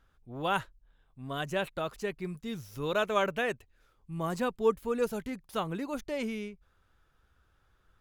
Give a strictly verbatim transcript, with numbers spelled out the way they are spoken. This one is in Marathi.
व्वा! माझ्या स्टॉक्सच्या किंमती जोरात वाढतायत! माझ्या पोर्टफोलिओसाठी चांगली गोष्ट आहे ही.